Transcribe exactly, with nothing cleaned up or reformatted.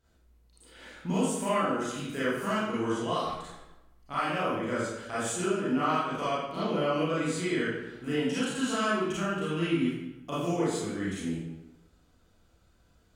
Most farmers keep their front doors locked. I know, because I stood and knocked and thought, oh well, nobody's here. Then just as I would turn to leave, a voice would reach me.